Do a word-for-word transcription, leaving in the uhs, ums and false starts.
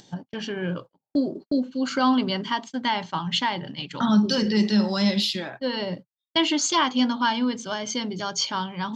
呃，就是护护肤霜里面它自带防晒的那种。嗯，对对对，我也是。对，但是夏天的话，因为紫外线比较强，然后